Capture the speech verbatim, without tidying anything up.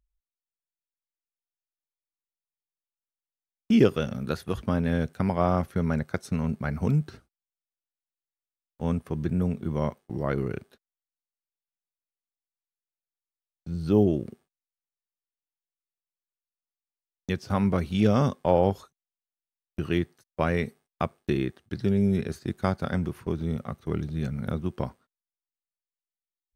Tiere. Das wird meine Kamera für meine Katzen und meinen Hund. Und Verbindung über Wired. So. Jetzt haben wir hier auch Gerät zwei Update. Bitte legen Sie die S D-Karte ein, bevor Sie aktualisieren. Ja, super.